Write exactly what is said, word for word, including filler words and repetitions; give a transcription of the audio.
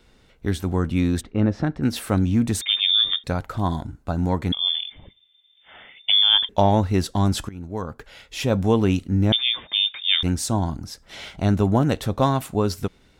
Here's the word used in a sentence from you discover dot com by Morgan. All his on-screen work, Sheb Wooley never sang songs, and the one that took off was the